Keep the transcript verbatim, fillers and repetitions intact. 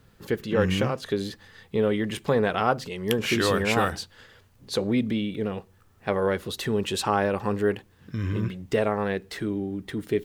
fifty-yard mm-hmm. shots because, you know, you're just playing that odds game. You're increasing sure, your sure. odds. So we'd be, you know, have our rifles two inches high at one hundred. Mm-hmm. We'd be dead on at two, two fifty.